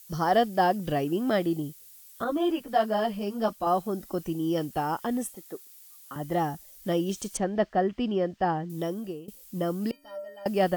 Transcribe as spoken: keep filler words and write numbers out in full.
ಭಾರತ್ದಾಗ್ ಡ್ರೈವಿಂಗ್ ಮಾಡೀನಿ, ಅಮೆರಿಕದಾಗ ಹೆಂಗಪ್ಪ ಹೊಂದ್ಕೋತೀನಿ ಅಂತ ಅನಸ್ತಿತ್ತು. ಆದ್ರ ನಾ ಇಷ್ಟ್ ಛಂದ ಕಲ್ತೀನಿ ಅಂತ ನಂಗೆ ನಂಬ್ಲಿಕ್ಕಾಗಲ್ಲಾಗ್ಯಾದ.